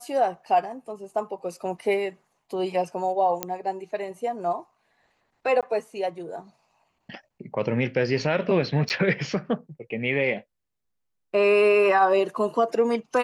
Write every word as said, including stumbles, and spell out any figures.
ciudad cara, entonces tampoco es como que tú digas como, wow, una gran diferencia, no, pero pues sí ayuda. ¿Y cuatro mil pesos y es harto o es mucho eso? Porque ni idea. Eh, a ver, con cuatro mil